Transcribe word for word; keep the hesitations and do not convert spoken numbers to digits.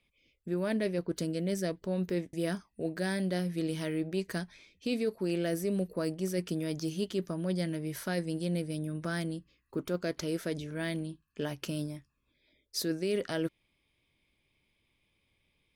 Viwanda vya kutengeneza pombe vya Uganda viliharibika, hivyo kuilazimu kuagiza kinywaji hiki pamoja na vifaa vingine vya nyumbani kutoka taifa jirani la Kenya. Sudhir al